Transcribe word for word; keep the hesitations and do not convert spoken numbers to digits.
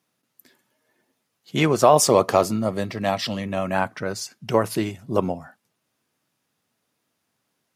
He was also a cousin of internationally known actress Dorothy Lamour.